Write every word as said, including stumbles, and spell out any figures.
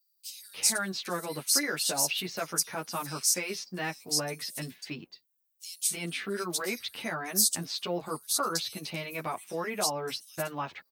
Karen struggled to free herself. She suffered cuts on her face, neck, legs, and feet. The intruder raped Karen and stole her purse containing about forty dollars, then left her.